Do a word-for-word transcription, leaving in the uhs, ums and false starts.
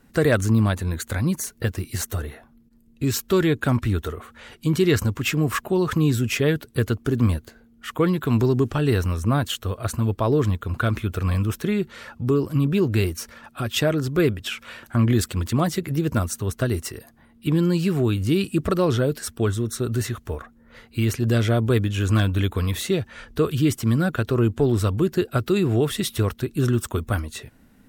Это ряд занимательных страниц этой истории. История компьютеров. Интересно, почему в школах не изучают этот предмет? Школьникам было бы полезно знать, что основоположником компьютерной индустрии был не Билл Гейтс, а Чарльз Бэббидж, английский математик девятнадцатого столетия. Именно его идеи и продолжают использоваться до сих пор. И если даже о Бэббидже знают далеко не все, то есть имена, которые полузабыты, а то и вовсе стерты из людской памяти.